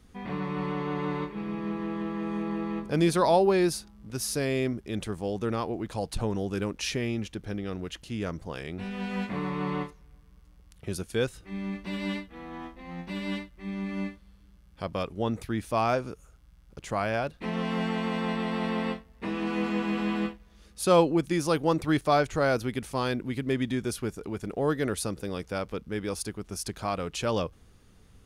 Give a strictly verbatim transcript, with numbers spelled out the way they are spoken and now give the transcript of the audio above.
And these are always the same interval. They're not what we call tonal. They don't change depending on which key I'm playing. Here's a fifth. How about one, three, five, a triad? So with these like one, three, five triads, we could find, we could maybe do this with, with an organ or something like that, but maybe I'll stick with the staccato cello.